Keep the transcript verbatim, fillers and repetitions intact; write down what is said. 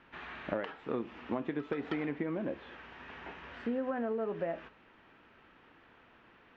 All right, so I want you to say see you in a few minutes. See you in a little bit.